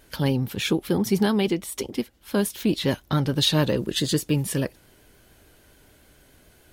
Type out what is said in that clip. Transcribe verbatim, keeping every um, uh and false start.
claim for short films, he's now made a distinctive first feature, Under the Shadow, which has just been selected